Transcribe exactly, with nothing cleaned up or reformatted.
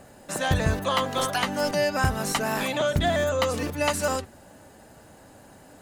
Sell it, gong, gong. Stand no day by my side. We no day, oh. Sleepless out.